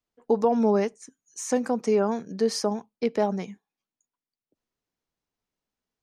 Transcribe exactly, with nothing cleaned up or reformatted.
Auban-Moët, cinquante et un, deux cents Épernay